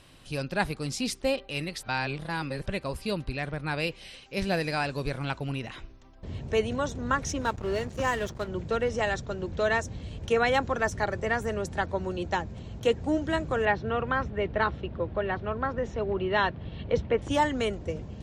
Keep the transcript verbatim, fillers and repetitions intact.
Tráfico insiste en extremar precaución. Pilar Bernabé es la delegada del Gobierno en la comunidad. Pedimos máxima prudencia a los conductores y a las conductoras que vayan por las carreteras de nuestra comunidad, que cumplan con las normas de tráfico, con las normas de seguridad, especialmente